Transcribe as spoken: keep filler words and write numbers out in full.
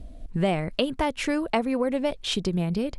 There, ain't that true, every word of it?" she demanded.